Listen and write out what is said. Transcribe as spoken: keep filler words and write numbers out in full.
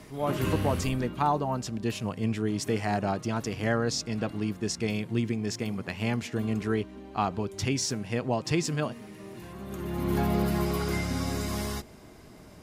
Washington football team, they piled on some additional injuries. They had uh, Deontay Harris end up leave this game, leaving this game with a hamstring injury. Uh, both Taysom Hill, well, Taysom Hill